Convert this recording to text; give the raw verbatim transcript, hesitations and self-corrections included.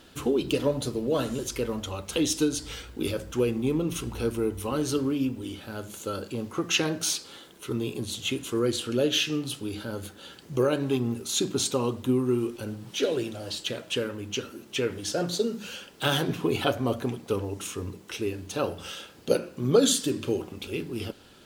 Before we get on to the wine, let's get on to our tasters. We have Dwayne Newman from Cover Advisory. We have uh, Ian Cruikshanks from the Institute for Race Relations. We have branding superstar guru and jolly nice chap Jeremy jo- Jeremy Sampson. And we have Malcolm MacDonald from Clientele. But most importantly, we have